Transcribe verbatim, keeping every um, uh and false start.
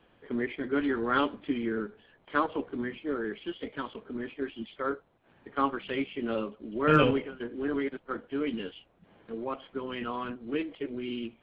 commissioner, go to your round to your council commissioner or your assistant council commissioners and start the conversation of where are we going to, when are we going to start doing this, and what's going on, when can we